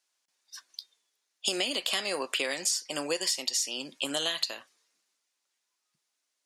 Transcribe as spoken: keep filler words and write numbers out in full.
He made a cameo appearance in a weather center scene in the latter.